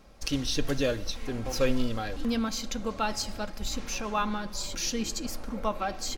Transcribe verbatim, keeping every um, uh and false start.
z kimś się podzielić tym, co inni nie mają. Nie ma się czego bać, warto się przełamać, przyjść i spróbować.